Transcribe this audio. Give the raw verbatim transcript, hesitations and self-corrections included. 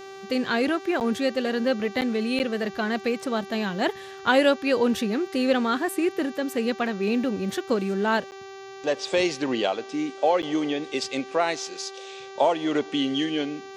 ஐரோப்பிய ஒன்றியத்திலிருந்து பிரிட்டன் வெளியேறுவதற்கான பேச்சுவார்த்தையாளர் ஐரோப்பிய ஒன்றியம் தீவிரமாக சீர்திருத்தம் செய்யப்பட வேண்டும் என்று கோரியுள்ளார். Let's face the reality. Our union is in crisis. Our European Union